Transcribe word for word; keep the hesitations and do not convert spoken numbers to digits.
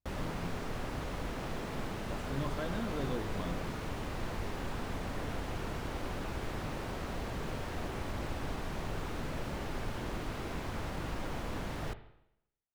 Hast du noch eine oder soll ich mal?